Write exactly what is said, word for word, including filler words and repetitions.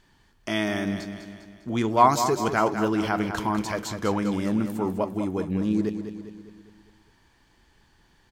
And we lost it without really having context going in for what we would need.